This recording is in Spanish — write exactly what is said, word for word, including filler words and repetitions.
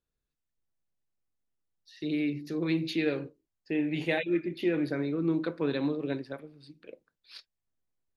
Sí, estuvo bien chido. Sí, dije, ay, güey, qué chido, mis amigos nunca podríamos organizarlos así, pero